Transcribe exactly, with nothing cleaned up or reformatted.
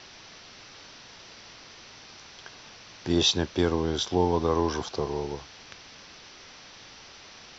песня первое слово дороже второго